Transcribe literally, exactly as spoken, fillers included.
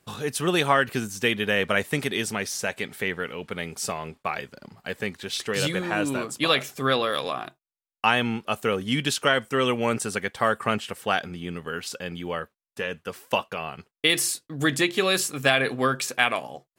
It's really hard because it's day to day, but I think it is my second favorite opening song by them. I think just straight up you, it has that spot. You like Thriller a lot. I'm a Thriller. You described Thriller once as a guitar crunch to flatten the universe, and you are dead the fuck on. It's ridiculous that it works at all.